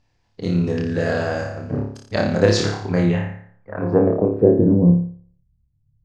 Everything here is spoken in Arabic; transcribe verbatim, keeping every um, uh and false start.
إن ال يعني المدارس الحكومية يعني زي ما يكون فيها تنوُّع